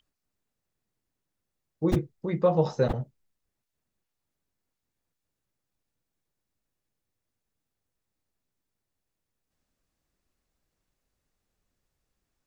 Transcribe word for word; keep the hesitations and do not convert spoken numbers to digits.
Oui, oui, pas forcément.